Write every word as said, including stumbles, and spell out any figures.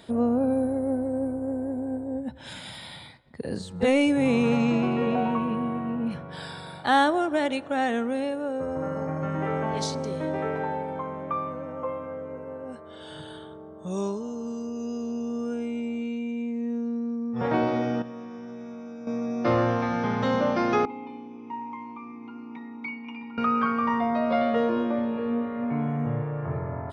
'Cause baby, I already cried a river. Yes, you did. Oh,